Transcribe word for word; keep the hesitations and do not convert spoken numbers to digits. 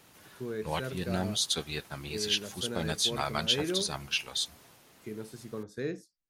Nordvietnams zur vietnamesischen Fußballnationalmannschaft zusammengeschlossen.